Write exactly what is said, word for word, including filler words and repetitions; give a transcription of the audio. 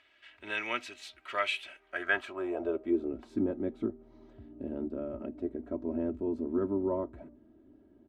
And then once it's crushed, I eventually ended up using a cement mixer. And uh, I take a couple of handfuls of river rock